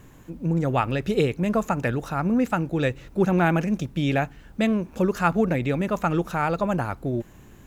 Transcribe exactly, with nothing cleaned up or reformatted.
มึงอย่าหวังเลยพี่เอกแม่งก็ฟังแต่ลูกค้ามึงไม่ฟังกูเลยกูทำงานมาตั้งกี่ปีแล้วแม่งพอลูกค้าพูดหน่อยเดียวแม่งก็ฟังลูกค้าแล้วก็มาด่ากู